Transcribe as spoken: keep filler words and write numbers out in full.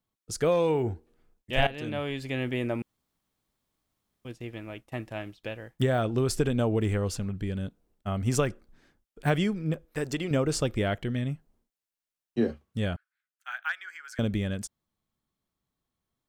Let's go. Yeah, Captain. I didn't know he was going to be in the was even like ten times better. Yeah, Lewis didn't know Woody Harrelson would be in it. Um, he's like, have you, did you notice like the actor, Manny? Yeah. Yeah. I, I knew he was going to be in it.